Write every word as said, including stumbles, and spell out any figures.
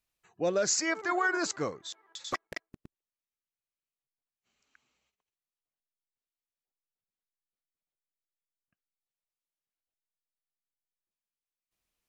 Well, let's see if the where this goes.